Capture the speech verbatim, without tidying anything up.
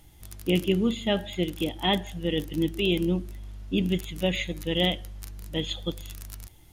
Егьа ус акәзаргьы, аӡбара бнапы иануп, ибыӡбаша бара базхәыц.